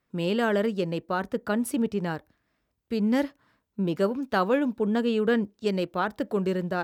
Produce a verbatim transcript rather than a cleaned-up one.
மேலாளர் என்னைப் பார்த்து கண் சிமிட்டினார், பின்னர் மிகவும் தவழும் புன்னகையுடன் என்னைப் பார்த்துக் கொண்டிருந்தார்.